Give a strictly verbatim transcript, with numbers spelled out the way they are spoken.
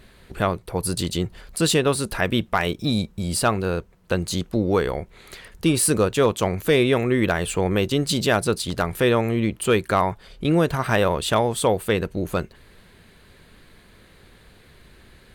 股票投资基金，这些都是台币百亿以上的等级部位哦。第四个，就总费用率来说，美金计价这几档费用率最高，因为它还有销售费的部分。